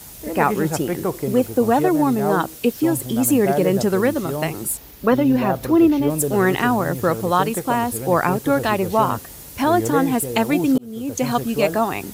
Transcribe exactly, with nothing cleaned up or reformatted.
Workout routine. With the weather warming up, it feels easier to get into the rhythm of things. Whether you have twenty minutes or an hour for a Pilates class or outdoor guided walk, Peloton has everything you need to help you get going.